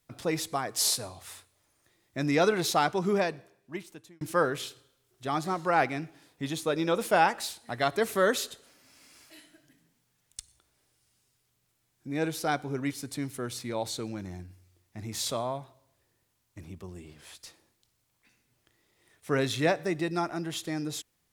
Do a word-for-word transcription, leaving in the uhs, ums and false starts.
a place by itself. And the other disciple who had reached the tomb first, John's not bragging, he's just letting you know the facts. I got there first. And the other disciple who had reached the tomb first, he also went in, and he saw and he believed. For as yet they did not understand the